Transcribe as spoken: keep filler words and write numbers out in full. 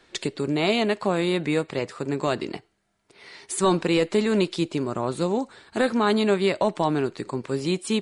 turneje na kojoj je bio prethodne godine. Svom prijatelju Nikiti Morozovu Rahmanjinov je o pomenutoj kompoziciji